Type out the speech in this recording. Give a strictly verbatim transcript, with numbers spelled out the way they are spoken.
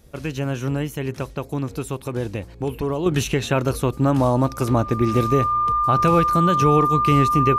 жана журналист Али Токтокуновду сотко берди. Бул тууралуу Бишкек шаардык сотуна маалымат кызматы билдирди. Атап айтканда, Жогорку Кеңештин